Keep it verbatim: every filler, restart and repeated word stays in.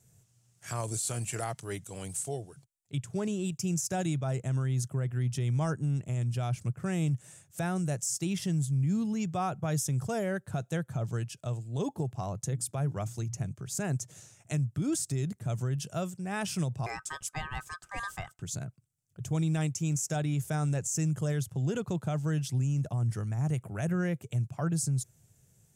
how the sun should operate going forward. A twenty eighteen study by Emory's Gregory J. Martin and Josh McCrane found that stations newly bought by Sinclair cut their coverage of local politics by roughly ten percent and boosted coverage of national politics by roughly twenty-five percent. A twenty nineteen study found that Sinclair's political coverage leaned on dramatic rhetoric and partisan